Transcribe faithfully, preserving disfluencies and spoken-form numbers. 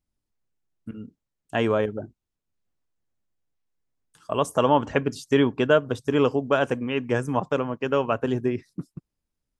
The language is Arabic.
مم. ايوه ايوه بقى. خلاص طالما بتحب تشتري وكده، بشتري لاخوك بقى تجميعة جهاز محترمه كده وابعت لي هديه.